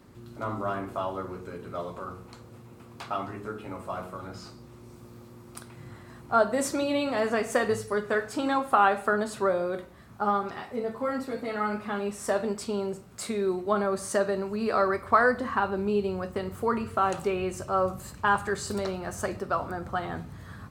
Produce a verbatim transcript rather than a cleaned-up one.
And I'm Brian Fowler with the developer, Foundry thirteen oh five Furnace. Uh, this meeting, as I said, is for thirteen oh five Furnace Road. Um, in accordance with Anne Arundel County seventeen to one oh seven, we are required to have a meeting within forty-five days of after submitting a site development plan.